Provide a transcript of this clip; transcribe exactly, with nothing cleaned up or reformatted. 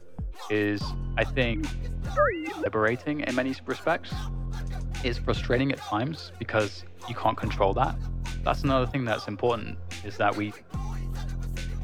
is, I think, liberating in many respects. It's frustrating at times because you can't control that. That's another thing that's important, is that we